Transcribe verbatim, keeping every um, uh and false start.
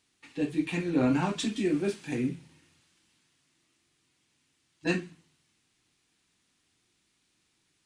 that we can learn how to deal with pain, then